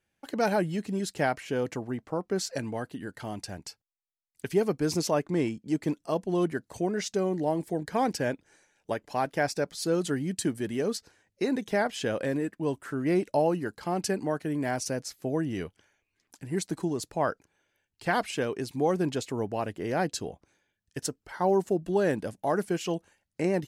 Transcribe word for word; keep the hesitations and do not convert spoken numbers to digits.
Talk about how you can use Capsho to repurpose and market your content. If you have a business like me, you can upload your cornerstone long-form content, like podcast episodes or YouTube videos, into Capsho, and it will create all your content marketing assets for you. And here's the coolest part. Capsho is more than just a robotic A I tool. It's a powerful blend of artificial and